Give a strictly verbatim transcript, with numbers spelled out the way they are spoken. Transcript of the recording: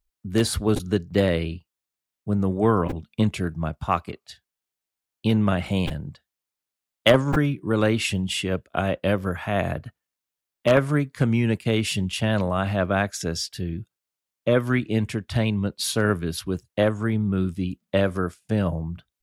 This was the day when the world entered my pocket, in my hand. Every relationship I ever had, every communication channel I have access to, every entertainment service with every movie ever filmed